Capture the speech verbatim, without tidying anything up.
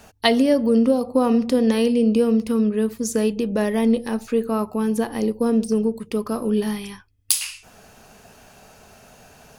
Aliyegundua kuwa mto Naili ndio mto mrefu zaidi barani Afrika wa kwanza alikuwa mzungu kutoka Ulaya.